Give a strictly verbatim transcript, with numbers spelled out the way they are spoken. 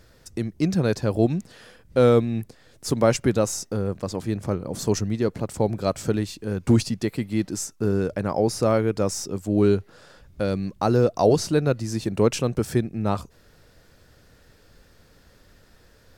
im Internet herum. Ähm, zum Beispiel das, äh, was auf jeden Fall auf Social-Media-Plattformen gerade völlig äh, durch die Decke geht, ist äh, eine Aussage, dass äh, wohl ähm, alle Ausländer, die sich in Deutschland befinden, nach